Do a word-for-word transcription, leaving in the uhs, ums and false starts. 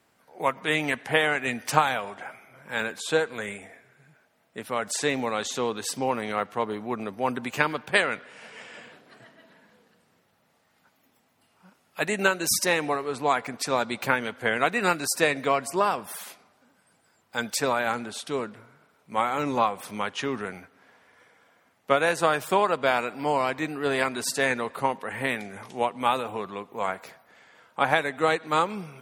what being a parent entailed. And it certainly, if I'd seen what I saw this morning, I probably wouldn't have wanted to become a parent. I didn't understand what it was like until I became a parent. I didn't understand God's love until I understood my own love for my children. But as I thought about it more, I didn't really understand or comprehend what motherhood looked like. I had a great mum